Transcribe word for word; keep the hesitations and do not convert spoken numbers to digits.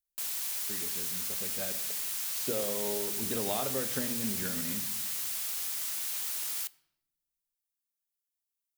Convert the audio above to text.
dishes and stuff like that. So we did a lot of our training in Germany.